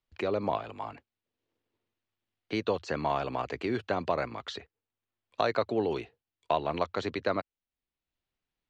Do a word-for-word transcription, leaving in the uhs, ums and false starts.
kaikkialle maailmaan. Hitotse maailmaa teki yhtään paremmaksi. Aika kului. Allan lakkasi pitämä